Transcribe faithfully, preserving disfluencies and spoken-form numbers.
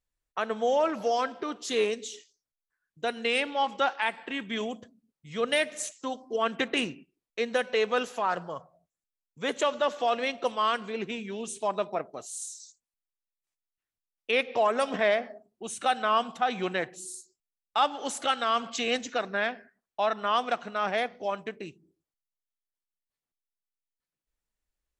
Anmol want to change the name of the attribute units to quantity in the table farmer. Which of the following command will he use for the purpose? एक column है, उसका नाम था units, अब उसका नाम change करना है और नाम रखना है क्वांटिटी.